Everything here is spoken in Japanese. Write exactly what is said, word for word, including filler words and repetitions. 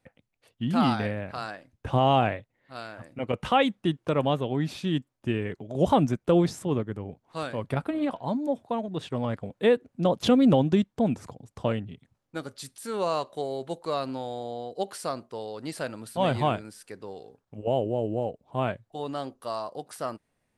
いいタイ、ね。はい。タイ。はい。なんかタイって言ったらまず美味しいって、ご飯絶対美味しそうだけど、はい。あ逆にあんま他のこと知らないかも。え、な、ちなみになんで行ったんですかタイに？なんか実はこう僕あの奥さんとにさいの娘はいはい。いるんですけど、わおわおわお。はい。こうなんか奥さん